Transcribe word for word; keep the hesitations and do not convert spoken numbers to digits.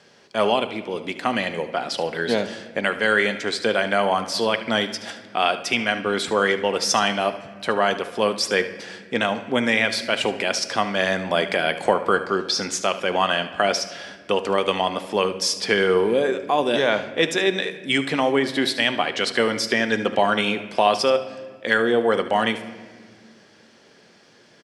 A lot of people have become annual pass holders yeah. and are very interested. I know on select nights, uh, team members were able to sign up to ride the floats. They, you know, when they have special guests come in, like uh, corporate groups and stuff they want to impress, they'll throw them on the floats too. All that. Yeah. It's in. You can always do standby. Just go and stand in the Barney Plaza area where the Barney